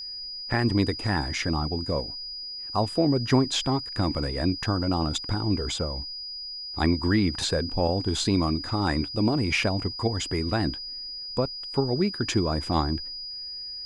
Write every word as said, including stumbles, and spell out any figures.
Hand me the cash and I will go. I'll form a joint stock company and turn an honest pound or so." "I'm grieved," said Paul, "to seem unkind. The money shall of course be lent, but for a week or two I find